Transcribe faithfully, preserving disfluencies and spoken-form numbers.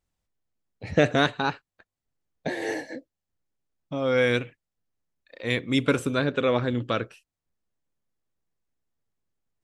A ver, eh, mi personaje trabaja en un parque.